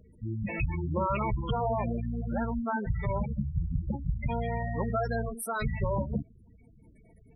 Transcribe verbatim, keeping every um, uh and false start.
Ma non so, è un falso, non vede un santo.